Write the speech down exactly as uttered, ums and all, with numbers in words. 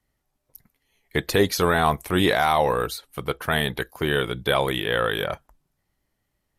It takes around three hours for the train to clear the Delhi area.